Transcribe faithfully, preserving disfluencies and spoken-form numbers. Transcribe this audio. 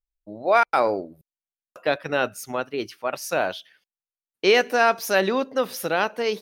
Вау! Как надо смотреть "Форсаж". Это абсолютно всратая